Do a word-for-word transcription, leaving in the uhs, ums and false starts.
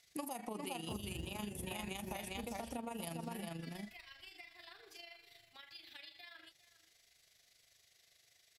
Não vai poder, não vai poder ir, nem, nem atrás porque está trabalhando, trabalhando, né?